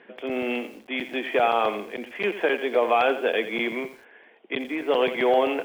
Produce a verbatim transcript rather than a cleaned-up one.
die sich ja in vielfältiger Weise ergeben, in dieser Region